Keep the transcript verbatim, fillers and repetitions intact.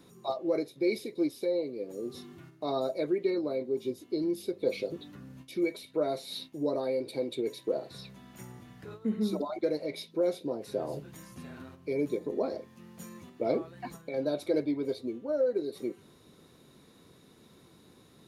Uh, what it's basically saying is uh, everyday language is insufficient to express what I intend to express. Mm-hmm. So I'm going to express myself in a different way, right? And that's going to be with this new word or this new